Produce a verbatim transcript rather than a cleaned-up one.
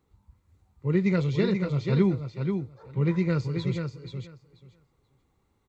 Políticas sociales, políticas sociales, salud, salud, políticas sociales.